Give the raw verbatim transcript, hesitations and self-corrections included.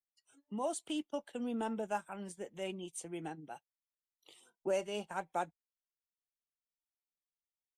Most people can remember the hands that they need to remember, where they had bad